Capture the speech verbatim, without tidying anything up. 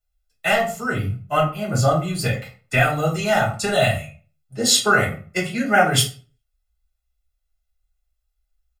Ad-free on Amazon Music. Download the app today. This spring, if you'd rather...